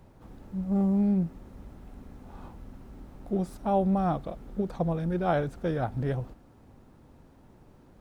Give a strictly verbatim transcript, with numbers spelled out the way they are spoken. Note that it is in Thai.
อืมกูเศร้ามากอ่ะกูทำอะไรไม่ได้เลยสักอย่างเดียว